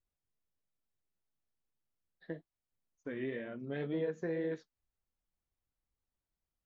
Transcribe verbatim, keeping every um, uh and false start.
सही है यार, मैं भी ऐसे